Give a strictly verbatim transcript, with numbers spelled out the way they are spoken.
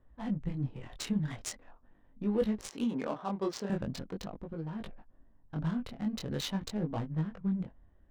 I'd been here two nights ago. You would have seen your humble servant at the top of a ladder, about to enter the chateau by that window.